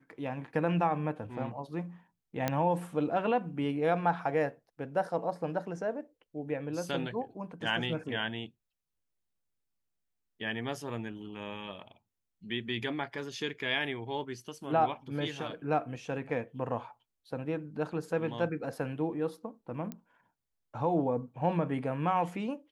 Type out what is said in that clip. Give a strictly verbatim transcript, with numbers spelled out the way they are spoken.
يعني الكلام ده عامة، فاهم امم. قصدي؟ يعني هو في الأغلب بيجمع حاجات بتدخل أصلا دخل ثابت وبيعمل لها استنى صندوق كده، وأنت بتستثمر يعني فيها. يعني يعني مثلا ال بي- بيجمع كذا شركة يعني، وهو بيستثمر لا لوحده مش فيها. لا مش شركات، بالراحة. صناديق الدخل الثابت ده ما بيبقى صندوق يا اسطى، تمام؟ هو هم بيجمعوا فيه